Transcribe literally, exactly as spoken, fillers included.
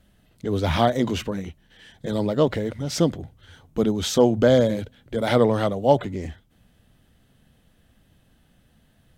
It was a high ankle sprain. And I'm like, okay, that's simple. But it was so bad that I had to learn how to walk again.